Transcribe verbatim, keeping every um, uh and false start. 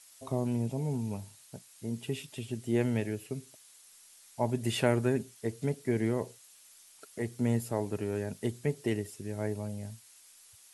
kalmıyor, tamam mı? Yani çeşit çeşit yem veriyorsun. Abi dışarıda ekmek görüyor. Ekmeğe saldırıyor yani. Ekmek delisi bir hayvan ya.